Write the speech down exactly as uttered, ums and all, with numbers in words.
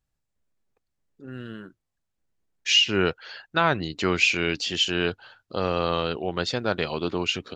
嗯。是，那你就是其实，呃，我们现在聊的都是可